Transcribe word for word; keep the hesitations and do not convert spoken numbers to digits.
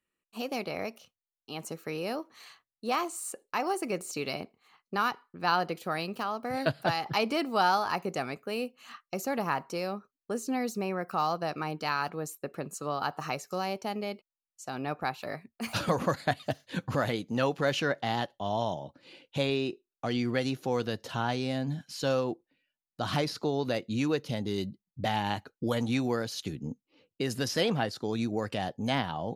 Hey there, Derek. Answer for you. Yes, I was a good student. Not valedictorian caliber, but I did well academically. I sort of had to. Listeners may recall that my dad was the principal at the high school I attended, so no pressure. Right. No pressure at all. Hey, are you ready for the tie-in? So the high school that you attended back when you were a student is the same high school you work at now,